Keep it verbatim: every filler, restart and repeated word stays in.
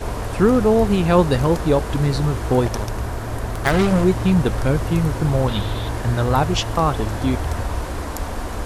Through it all he held the healthy optimism of boyhood, carrying with him the perfume of the morning and the lavish heart of youth.